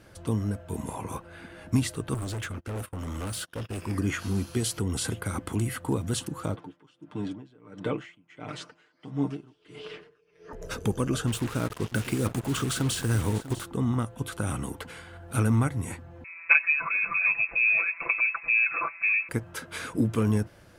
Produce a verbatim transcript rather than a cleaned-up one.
To nepomohlo. Místo toho začal telefonem mlaskat, jako když můj pěstoun srká polívku a ve sluchátku postupně zmizela další část Tomovy ruky. Popadl jsem sluchátko taky a pokusil jsem se ho od Toma odtáhnout, ale marně. Ket úplně